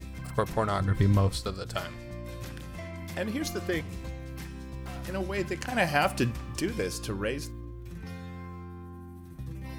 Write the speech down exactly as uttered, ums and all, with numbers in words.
for pornography most of the time. And here's the thing. In a way, they kind of have to do this to raise